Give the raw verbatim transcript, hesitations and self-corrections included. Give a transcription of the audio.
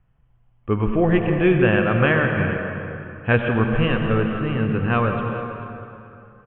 But before he can do that, America has to repent of its sins and how it's